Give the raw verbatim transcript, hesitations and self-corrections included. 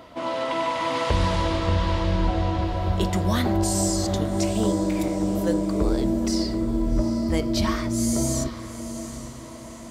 It wants to take the good, the just,